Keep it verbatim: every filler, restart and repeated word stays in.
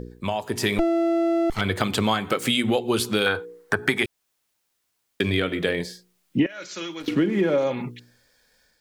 marketing kind of come to mind. But for you, what was the, the biggest in the early days? Yeah, so it was really... Um...